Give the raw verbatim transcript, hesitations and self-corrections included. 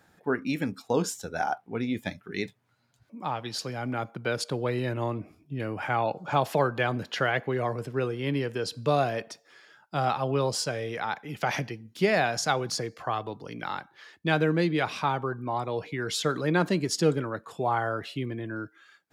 we're even close to that. What do you think, Reed? Obviously, I'm not the best to weigh in on, you know, how, how far down the track we are with really any of this, but uh, I will say, I, if I had to guess, I would say probably not. Now, there may be a hybrid model here, certainly, and I think it's still going to require human inter